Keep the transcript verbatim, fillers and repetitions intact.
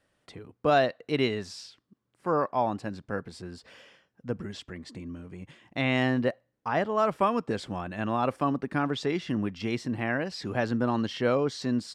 too. But it is, for all intents and purposes, the Bruce Springsteen movie. And I had a lot of fun with this one, and a lot of fun with the conversation with Jason Harris, who hasn't been on the show since